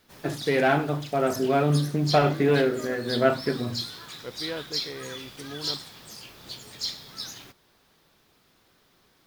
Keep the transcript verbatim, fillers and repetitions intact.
esperando para jugar un, un partido de, de, de básquetbol. Pues fíjate que hicimos una